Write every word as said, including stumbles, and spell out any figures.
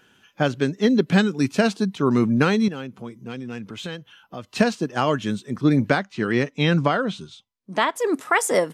has been independently tested to remove ninety-nine point nine nine percent of tested allergens, including bacteria and viruses. That's impressive.